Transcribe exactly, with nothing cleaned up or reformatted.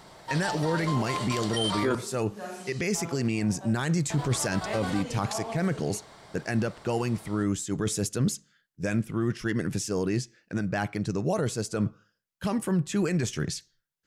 And that wording might be a little weird. So it basically means ninety-two percent of the toxic chemicals that end up going through sewer systems, then through treatment facilities, and then back into the water system come from two industries.